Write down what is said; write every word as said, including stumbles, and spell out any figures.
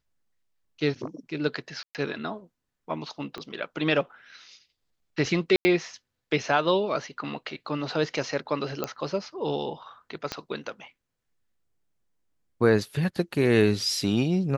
¿Qué es, qué es lo que te sucede, no? Vamos juntos, mira. Primero, ¿te sientes pesado, así como que no sabes qué hacer cuando haces las cosas? ¿O qué pasó? Cuéntame. Pues fíjate que sí, no,